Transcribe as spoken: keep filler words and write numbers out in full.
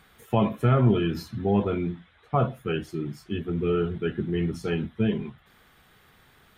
font families more than typefaces, even though they could mean the same thing.